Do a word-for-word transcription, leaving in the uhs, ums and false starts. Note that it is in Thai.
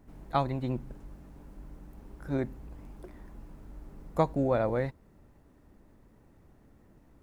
เอาจริงๆคือก็กลัวแหละเว้ย